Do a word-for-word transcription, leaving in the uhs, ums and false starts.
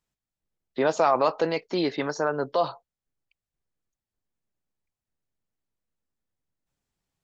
في مثلا عضلات تانية كتير، في مثلا الظهر.